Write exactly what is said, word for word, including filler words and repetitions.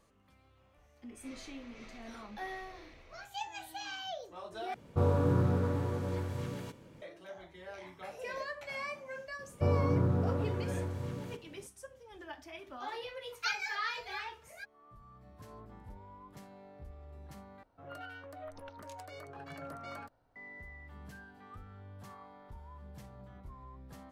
And it's a machine that you turn on. Uh, washing machine! Well done. Yeah. Clever girl, you got it. Go on then, run downstairs. Oh, you missed. I think you missed something under that table. Oh, you need to go five eggs.